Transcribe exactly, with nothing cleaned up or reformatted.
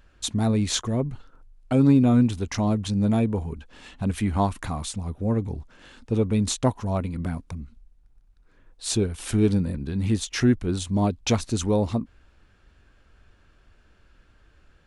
smelly scrub, only known to the tribes in the neighbourhood and a few half-castes like Warrigal that have been stock riding about them. Sir Ferdinand and his troopers might just as well hunt